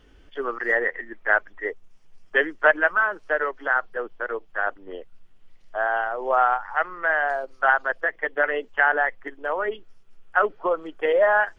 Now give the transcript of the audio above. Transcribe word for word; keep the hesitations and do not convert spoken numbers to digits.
بڕیارە حزب تا بدرێت دەبی پەرلەمان سەرۆک لاب دە و سەرۆک تابنێ و ئەم بابەتە کە دەڕێن چالاکردنەوەی ئەو کۆمیتەیە